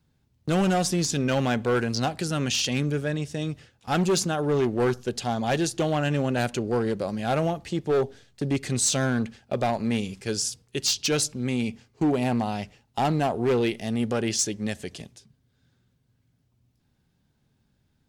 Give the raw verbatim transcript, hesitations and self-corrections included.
No one else needs to know my burdens, not because I'm ashamed of anything. I'm just not really worth the time. I just don't want anyone to have to worry about me. I don't want people to be concerned about me because it's just me. Who am I? I'm not really anybody significant.